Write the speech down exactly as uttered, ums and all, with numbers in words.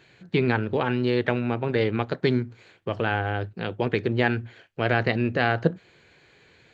chuyên ngành của anh như trong vấn đề marketing hoặc là uh, quản trị kinh doanh. Ngoài ra thì anh uh, thích